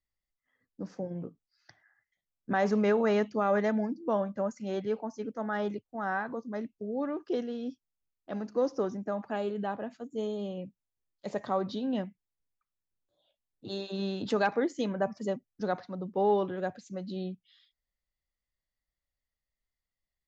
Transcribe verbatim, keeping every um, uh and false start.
no fundo. Mas o meu whey atual, ele é muito bom. Então, assim, ele eu consigo tomar ele com água, tomar ele puro, que ele é muito gostoso. Então, para ele dá para fazer essa caldinha e jogar por cima. Dá para fazer jogar por cima do bolo, jogar por cima de